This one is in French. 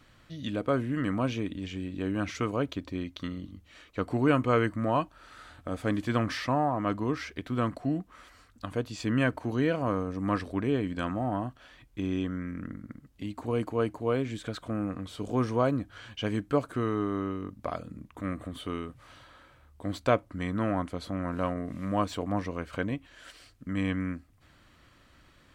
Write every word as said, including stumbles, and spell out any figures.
Il l'a pas vu, mais moi, j'ai, j'ai, il y a eu un chevreuil qui, était, qui, qui a couru un peu avec moi. Enfin, il était dans le champ, à ma gauche, et tout d'un coup, en fait, il s'est mis à courir. Euh, moi, je roulais, évidemment, hein, et, et il courait, il courait, il courait, jusqu'à ce qu'on on se rejoigne. J'avais peur que, bah, qu'on, qu'on, se, qu'on se tape, mais non, hein, de toute façon, là, on, moi, sûrement, j'aurais freiné. Mais...